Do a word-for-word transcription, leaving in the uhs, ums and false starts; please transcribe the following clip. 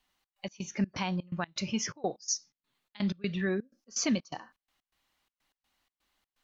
as his companion went to his horse, and withdrew a scimitar.